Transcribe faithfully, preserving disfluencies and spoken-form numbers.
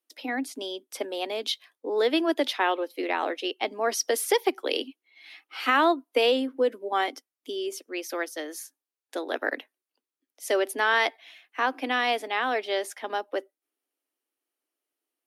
parents need to manage living with a child with food allergy, and more specifically, how they would want these resources delivered. So it's not, how can I as an allergist come up with